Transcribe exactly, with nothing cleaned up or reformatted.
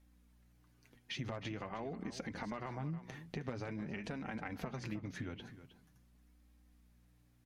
Shivaji Rao ist ein Kameramann, der bei seinen Eltern ein einfaches Leben führt.